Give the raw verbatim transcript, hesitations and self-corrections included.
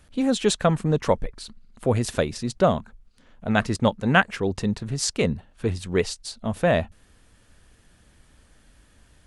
He has just come from the tropics, for his face is dark, and that is not the natural tint of his skin, for his wrists are fair.